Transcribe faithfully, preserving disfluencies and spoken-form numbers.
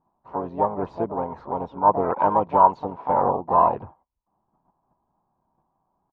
for his younger siblings when his mother, Emma Johnson Farrell, died.